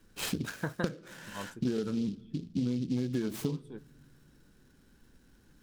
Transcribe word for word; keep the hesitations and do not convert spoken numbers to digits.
Mantıklı. Diyorum, ne, ne diyorsun?